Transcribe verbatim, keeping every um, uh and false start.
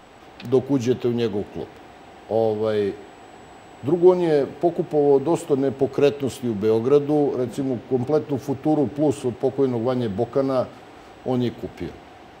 dok uđete u njegov klub. Drugo, on je pokupovao dosta nepokretnosti u Beogradu. Recimo, kompletnu Futuru Plus od pokojnog Vanje Bokana on je kupio.